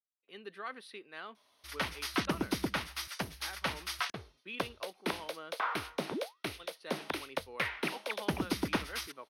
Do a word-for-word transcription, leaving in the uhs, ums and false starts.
in the driver's seat now with a stunner at home, beating Oklahoma twenty-seven twenty-four. Oklahoma, the University of Oklahoma.